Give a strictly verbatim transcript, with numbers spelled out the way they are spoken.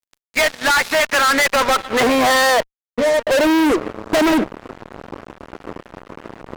ये लाशें कराने का वक्त नहीं है। ये बड़ी समझ